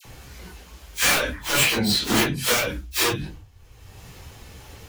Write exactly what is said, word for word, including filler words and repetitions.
Five questions with five. Good.